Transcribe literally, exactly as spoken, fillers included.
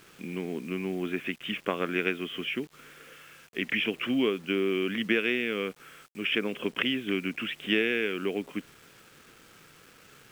nos, de nos effectifs par les réseaux sociaux. Et puis surtout euh, de libérer euh, nos chefs d'entreprise de tout ce qui est le recrutement.